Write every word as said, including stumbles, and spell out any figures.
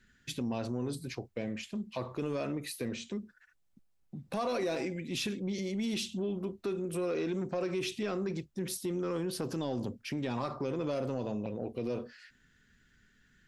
İşte malzemenizi de çok beğenmiştim. Hakkını vermek istemiştim. Para yani bir, bir, bir iş bulduktan sonra elime para geçtiği anda gittim Steam'den oyunu satın aldım. Çünkü yani haklarını verdim adamların. O kadar